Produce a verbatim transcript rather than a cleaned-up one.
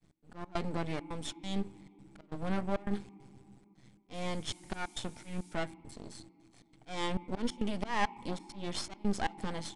Go ahead and go to your home screen, go to Winterboard, and check out Supreme Preferences. And once you do that, you'll see your settings icon has